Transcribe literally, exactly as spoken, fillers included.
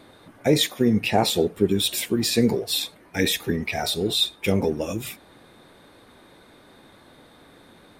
Ice Cream Castle produced three singles: Ice Cream Castles, Jungle Love?